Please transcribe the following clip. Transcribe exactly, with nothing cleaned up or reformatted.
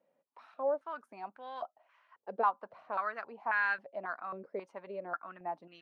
powerful example about the power that we have in our own creativity and our own imagination